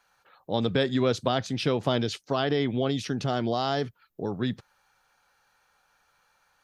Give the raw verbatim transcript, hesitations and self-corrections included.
on the Bet U S Boxing Show. Find us Friday, one Eastern time live or replay.